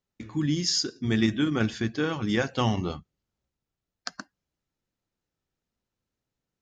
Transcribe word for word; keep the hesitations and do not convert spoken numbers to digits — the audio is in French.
Les coulisses, mais les deux malfaiteurs l'y attendent.